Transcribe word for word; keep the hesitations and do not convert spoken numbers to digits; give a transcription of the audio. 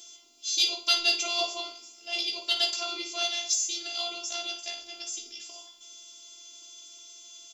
He opened the drawer for like he opened the cover before, and I've seen like all those other things I've never seen before.